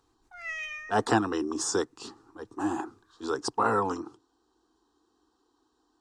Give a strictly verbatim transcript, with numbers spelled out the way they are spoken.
That kind of made me sick. Like, man, she's like spiraling.